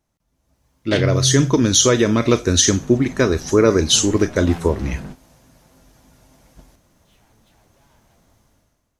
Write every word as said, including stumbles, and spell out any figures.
La grabación comenzó a llamar la atención pública de fuera del sur de California.